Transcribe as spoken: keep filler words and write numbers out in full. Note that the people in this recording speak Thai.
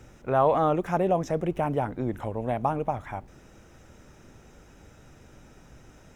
แล้วลูกค้าได้ลองใช้บริการอย่างอื่นของโรงแรมบ้างหรือเปล่าครับ